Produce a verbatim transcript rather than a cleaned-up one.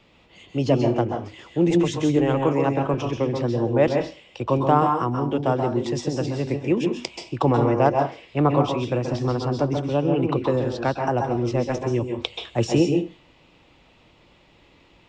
Mitjançant un dispositiu general coordinat pel Consorci Provincial de Bombers que compta amb un total de vuit-cents trenta-sis efectius i, com a novetat, hem aconseguit per aquesta Setmana Santa disposar d'un helicòpter de rescat a la província de Castelló. Així,